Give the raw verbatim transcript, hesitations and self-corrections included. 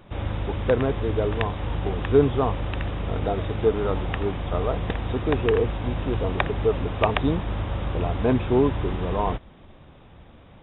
pour permettre également aux jeunes gens euh, dans le secteur rural de trouver du travail. Ce que j'ai expliqué dans le secteur de planting, c'est la même chose que nous allons